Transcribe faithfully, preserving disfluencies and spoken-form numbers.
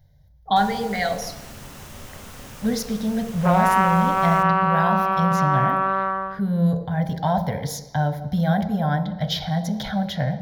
on the emails. We're speaking with Ross Lee and Ralph Insinger, who are the authors of Beyond Beyond, A Chance Encounter